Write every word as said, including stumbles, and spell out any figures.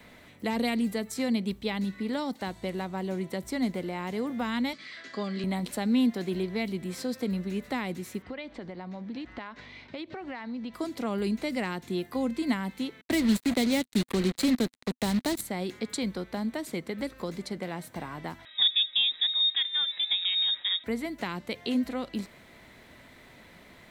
La realizzazione di piani pilota per la valorizzazione delle aree urbane con l'innalzamento dei livelli di sostenibilità e di sicurezza della mobilità e i programmi di controllo integrati e coordinati previsti dagli articoli centottantasei e centottantasette del Codice della Strada, presentate entro il